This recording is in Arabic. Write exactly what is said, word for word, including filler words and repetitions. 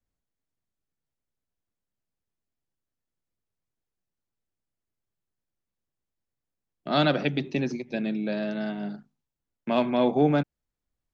انا بحب التنس جدا. ال- انا مو- موهوما